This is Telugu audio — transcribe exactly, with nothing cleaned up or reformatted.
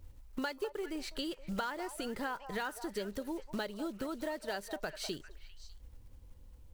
మధ్యప్రదేశ్కి బారాసింఘా రాష్ట్ర జంతువు మరియు దూధ్రాజ్ రాష్ట్ర పక్షి.